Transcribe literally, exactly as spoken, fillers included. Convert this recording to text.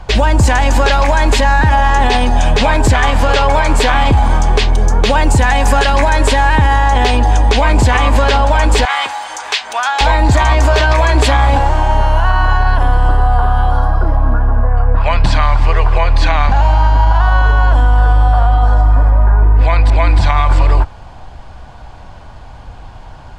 One time for the one time, one time for the one time, one time for the one time, one time for the one time, one time for the one time, one time for the one time, one one time for the